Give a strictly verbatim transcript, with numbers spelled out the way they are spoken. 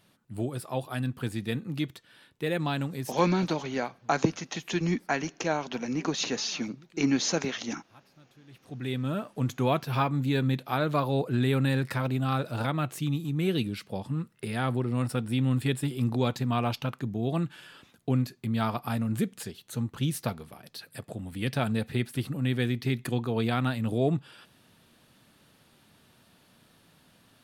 wo es auch einen Präsidenten gibt, der der Meinung ist, Romain Doria avait été tenu à l'écart de la négociation et ne savait rien. Probleme. Und dort haben wir mit Álvaro Leonel Cardinal Ramazzini Imeri gesprochen. Er wurde neunzehnhundertsiebenundvierzig in Guatemala-Stadt geboren und im Jahre einundsiebzig zum Priester geweiht. Er promovierte an der Päpstlichen Universität Gregoriana in Rom